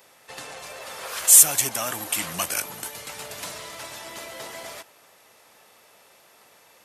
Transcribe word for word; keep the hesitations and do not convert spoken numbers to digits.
साझेदारों की मदद।